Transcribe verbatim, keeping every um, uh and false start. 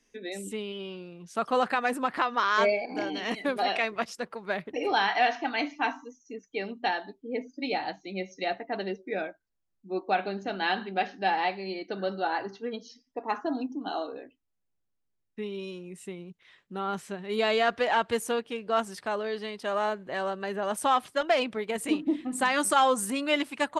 vivendo. Sim, só colocar mais uma camada, é, né? Ficar embaixo da coberta. Sei lá, eu acho que é mais fácil se esquentar do que resfriar, assim. Resfriar tá cada vez pior. Vou com o ar-condicionado embaixo da água e tomando água. Tipo, a gente fica, passa muito mal, eu acho. Sim, sim. Nossa, e aí a, pe- a pessoa que gosta de calor, gente, ela, ela, mas ela sofre também, porque assim, sai um solzinho e ele fica